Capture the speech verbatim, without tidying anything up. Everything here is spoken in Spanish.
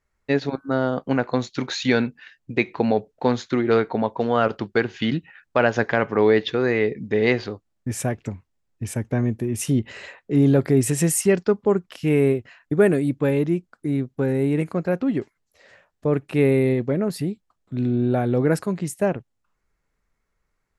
Es una, una construcción de cómo construir o de cómo acomodar tu perfil para sacar provecho de, de eso. Exacto, exactamente, sí. Y lo que dices es cierto porque, y bueno, y puede ir, y puede ir en contra tuyo, porque, bueno, sí, la logras conquistar,